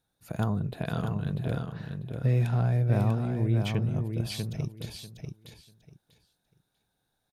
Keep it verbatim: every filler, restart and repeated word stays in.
Allentown and uh, Lehigh Valley region of the state.